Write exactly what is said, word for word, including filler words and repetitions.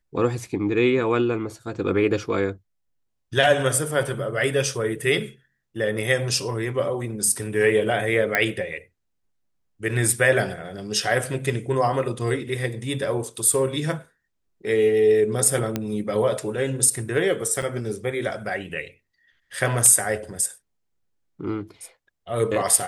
واروح اسكندرية ولا المسافة هتبقى بعيدة شوية؟ لا، المسافة هتبقى بعيدة شويتين، لأن هي مش قريبة قوي من اسكندرية، لا هي بعيدة يعني. بالنسبة لي أنا أنا مش عارف، ممكن يكونوا عملوا طريق ليها جديد أو اختصار ليها، إيه مثلا يبقى وقت قليل من اسكندرية، بس أنا بالنسبة لي لا بعيدة يعني. خمس ساعات مثلا، مم. أربع